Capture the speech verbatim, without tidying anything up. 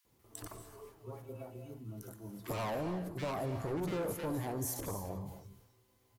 Braun war ein Bruder von Ernst Braun.